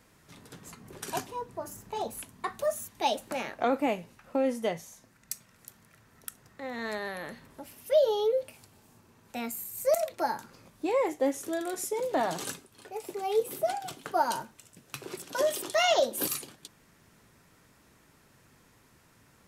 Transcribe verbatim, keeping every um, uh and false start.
I can't put space. I put space now. Okay, who is this? Uh, I think that's Simba. Yes, that's little Simba. That's like Simba. Put space.